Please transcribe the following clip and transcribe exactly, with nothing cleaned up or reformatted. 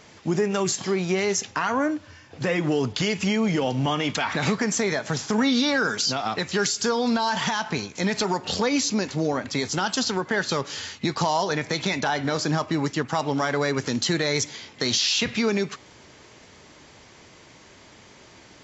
Within those three years, Aaron, they will give you your money back. Now, who can say that? For three years, uh-uh. if you're still not happy. And it's a replacement warranty. It's not just a repair. So you call, and if they can't diagnose and help you with your problem right away within two days, they ship you a new